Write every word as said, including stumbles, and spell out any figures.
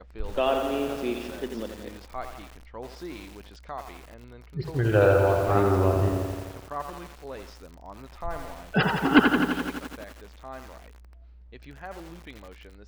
field is hotkey Control C, which is copy, and then Control V to properly place them on the timeline to effect this time right. If you have a looping motion, this